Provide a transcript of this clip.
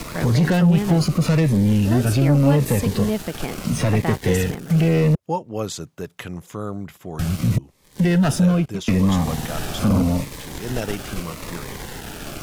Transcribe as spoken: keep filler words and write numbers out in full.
時間に拘束されずに、なんか自分のやりたいことされてて、で、What was it that confirmed for you? で、まあその一点で、まあ、その、